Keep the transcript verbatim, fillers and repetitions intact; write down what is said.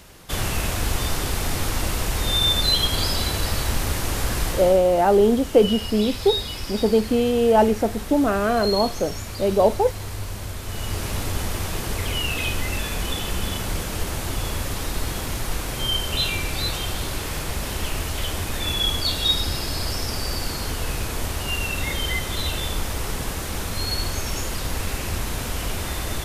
É, além de ser difícil, você tem que ali se acostumar. Nossa, é igual por...